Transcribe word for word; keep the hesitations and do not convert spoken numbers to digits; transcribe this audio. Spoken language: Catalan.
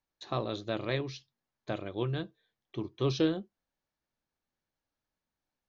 Sales de Reus, Tarragona, Tortosa...